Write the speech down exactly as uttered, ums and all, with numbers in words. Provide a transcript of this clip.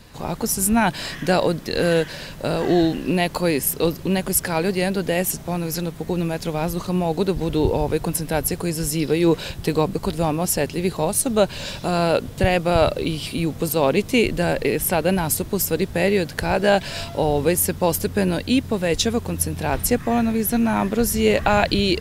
Ako se zna da od, uh, u, nekoj, od, u nekoj skali od jedan do deset ponovno izravno po kubnom metru vazduha mogu da budu ove koncentracije koje izazivaju tegobe kod veoma osetljivih osoba, uh, treba ih i upozoriti da sada nastupa u stvari period kada ovaj, se postepeno i povećava koncentracija polanovih zrna ambrozije, a i